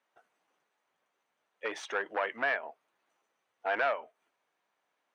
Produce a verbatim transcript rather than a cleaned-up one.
A straight white male. I know.